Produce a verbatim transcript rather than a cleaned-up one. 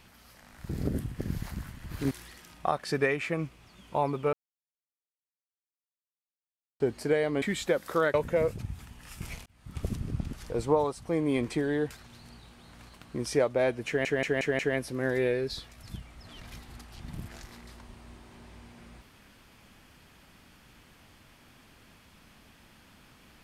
Oxidation on the boat. So today I'm going to two-step correct oil coat, as well as clean the interior. You can see how bad the trans trans trans transom area is.